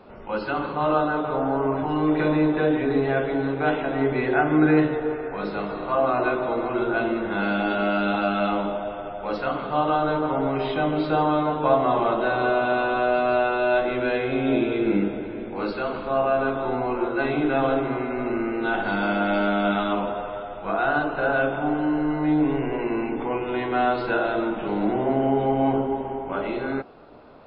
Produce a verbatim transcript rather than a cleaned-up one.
وسخر لكم الفلك لتجري في البحر بأمره وسخر لكم الأنهار وسخر لكم الشمس والقمر دائبين وسخر لكم الليل والنهار وآتاكم من كل ما سألتموه وإن